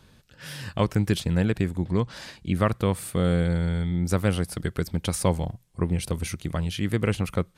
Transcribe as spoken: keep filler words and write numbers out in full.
Autentycznie, najlepiej w Google i warto w, zawężać sobie powiedzmy czasowo również to wyszukiwanie, czyli wybrać na przykład